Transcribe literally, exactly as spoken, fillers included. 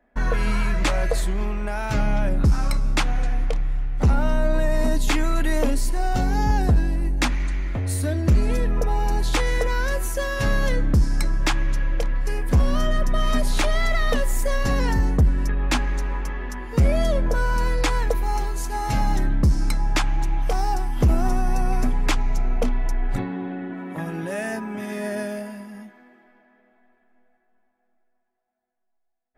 Tonight, I'll let you decide. So leave my shit outside. Leave all of my shit outside. Leave my life outside. Oh, oh. Oh, let me in.